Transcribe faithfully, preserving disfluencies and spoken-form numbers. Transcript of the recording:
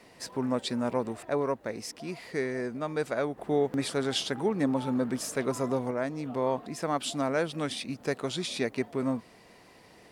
wspólnocie narodów europejskich. No my w Ełku myślę, że szczególnie możemy być z tego zadowoleni, bo i sama przynależność, i te korzyści, jakie płyną